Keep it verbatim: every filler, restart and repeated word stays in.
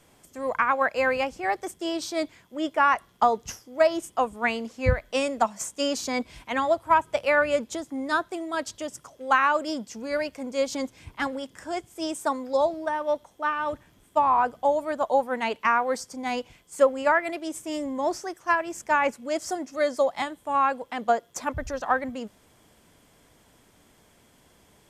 through our area. Here at the station, we got a trace of rain here in the station and all across the area, just nothing much, just cloudy, dreary conditions, and we could see some low-level cloud fog over the overnight hours tonight. So we are going to be seeing mostly cloudy skies with some drizzle and fog, and but temperatures are going to be